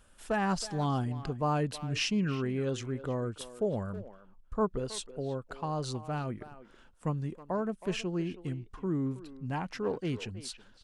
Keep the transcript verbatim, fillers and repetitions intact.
Fast line divides machinery as regards form, purpose, or cause of value from the artificially improved natural agents